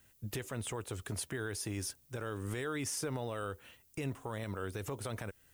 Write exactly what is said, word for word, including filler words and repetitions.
different sorts of conspiracies that are very similar in parameters. They focus on kind of